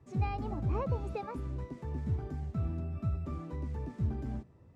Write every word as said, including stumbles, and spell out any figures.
市内にも耐えてみせます。